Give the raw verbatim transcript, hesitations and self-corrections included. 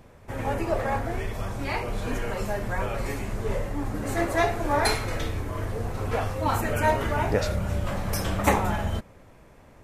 Oh, do you got broccoli? Yeah. She's playing like broccoli. Yeah. Is that takeaway? Yeah. Is that takeaway? Yes.